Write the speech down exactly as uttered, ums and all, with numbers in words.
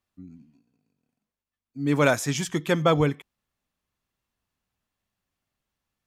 Mais voilà, c'est juste que Kemba Walker